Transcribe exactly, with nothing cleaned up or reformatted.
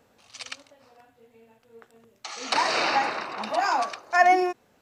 I didn't